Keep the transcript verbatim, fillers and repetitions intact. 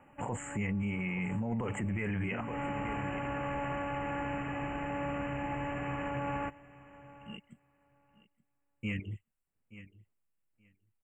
تخص يعني موضوع تدبير البيئة. يعني يعني